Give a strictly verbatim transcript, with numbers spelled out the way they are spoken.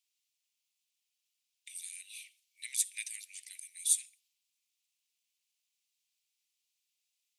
Güzel. Ne müzik, ne tarz müzikler dinliyorsun?